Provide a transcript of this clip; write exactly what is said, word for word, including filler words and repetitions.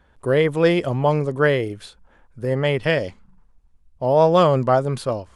Gravely among the graves they made hay, all alone by themselves.